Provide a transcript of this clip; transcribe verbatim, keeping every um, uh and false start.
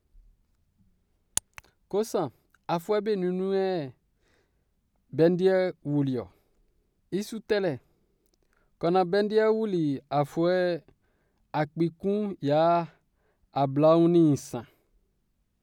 Kosa afwa be nunuwe bendiya wuliyo. Isu tele kona bendiya wuli afwa akpikun ya ablauni insang.